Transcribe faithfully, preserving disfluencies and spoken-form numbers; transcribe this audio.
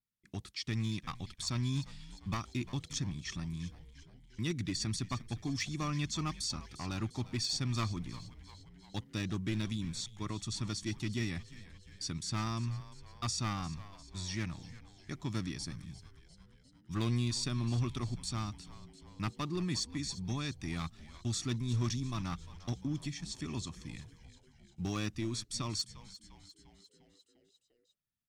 Od čtení a od psaní, ba i od přemýšlení. Někdy jsem se pak pokoušíval něco napsat, ale rukopis jsem zahodil. Od té doby nevím skoro, co se ve světě děje. Jsem sám a sám s ženou, jako ve vězení. V loni jsem mohl trochu psát. Napadl mi spis Boetia, posledního Římana, o útěše z filozofie. Boetius psal